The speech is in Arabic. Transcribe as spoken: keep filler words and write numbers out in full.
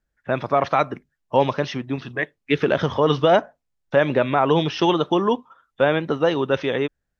فاهم؟ فتعرف تعدل. هو ما كانش بيديهم فيدباك، جه في الاخر خالص بقى، فاهم، جمع لهم الشغل ده كله. فاهم انت ازاي؟ وده فيه عيب،